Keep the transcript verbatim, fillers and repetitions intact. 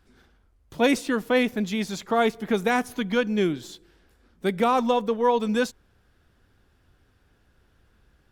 Place your faith in Jesus Christ, because that's the good news. That God loved the world in this